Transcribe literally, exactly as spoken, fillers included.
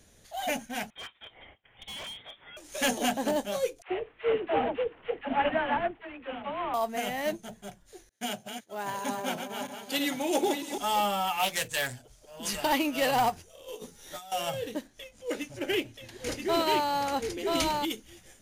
I know, that's pretty good. Oh, man. Wow. Can you move? Uh, I'll get there. Hold Try on. and get uh, up. Uh, forty-three. Uh, uh,